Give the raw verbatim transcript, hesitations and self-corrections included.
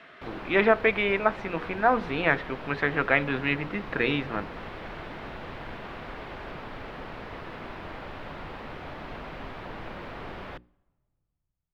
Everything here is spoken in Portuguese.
E eu já peguei ele assim no finalzinho. Acho que eu comecei a jogar em dois mil e vinte e três, mano.